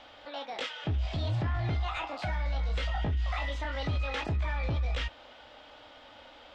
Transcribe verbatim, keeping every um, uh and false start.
Nigga, be a strong nigga, I control niggas. I be so religious, what you told niggas.